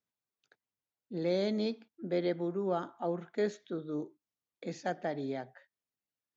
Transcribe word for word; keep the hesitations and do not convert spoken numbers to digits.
Lehenik bere burua aurkeztu du esatariak.